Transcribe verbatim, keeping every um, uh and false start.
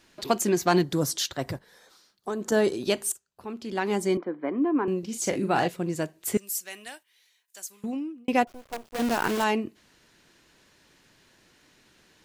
Trotzdem, es war eine Durststrecke. Und äh, jetzt kommt die lang ersehnte Wende. Man liest ja überall von dieser Zinswende. Das Volumen negativ rentierender Anleihen